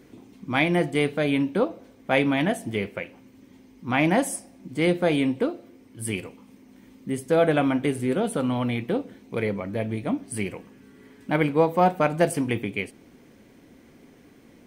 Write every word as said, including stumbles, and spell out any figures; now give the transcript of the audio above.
minus j five into five minus j five minus j five into zero. This third element is zero, so no need to worry about that, become zero. Now we will go for further simplification.